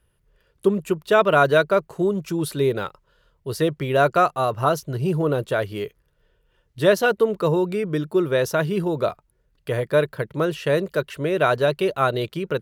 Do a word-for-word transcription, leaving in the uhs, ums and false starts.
तुम चुपचाप राजा का खून चूस लेना, उसे पीड़ा का आभास नहीं होना चाहिए। जैसा तुम कहोगी, बिल्कुल वैसा ही होगा, कहकर खटमल शयनकक्ष में राजा के आने की